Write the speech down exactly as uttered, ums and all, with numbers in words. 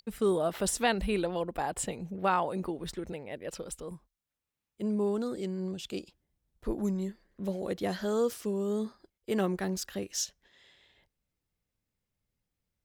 fødder forsvandt helt, og hvor du bare tænkte, wow, en god beslutning, at jeg tog afsted? En måned inden måske på uni, hvor at jeg havde fået en omgangskreds.